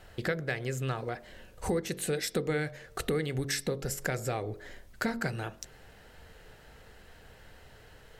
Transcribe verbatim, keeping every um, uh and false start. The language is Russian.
Никогда не знала. Хочется, чтобы кто-нибудь что-то сказал. Как она?